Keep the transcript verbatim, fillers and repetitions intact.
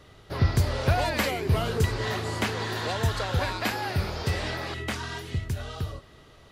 Hey. One more time.